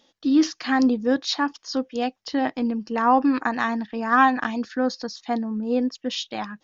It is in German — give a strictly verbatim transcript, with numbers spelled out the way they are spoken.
Dies kann die Wirtschaftssubjekte in dem Glauben an einen realen Einfluss des Phänomens bestärken.